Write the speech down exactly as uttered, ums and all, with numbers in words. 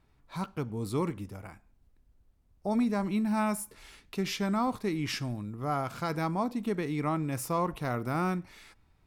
حق بزرگی دارن. امیدم این هست که شناخت ایشون و خدماتی که به ایران نثار کردن